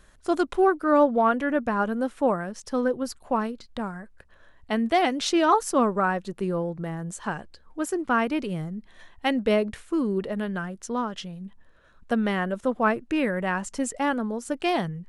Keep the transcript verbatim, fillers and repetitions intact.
So the poor girl wandered about in the forest till it was quite dark, and then she also arrived at the old man's hut, was invited in, and begged food and a night's lodging. The man of the white beard asked his animals again,